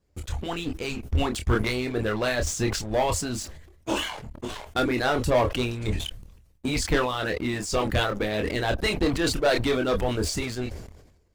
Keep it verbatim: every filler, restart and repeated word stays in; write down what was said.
twenty-eight points per game in their last six losses. I mean, I'm talking East Carolina is some kind of bad, and I think they've just about given up on the season.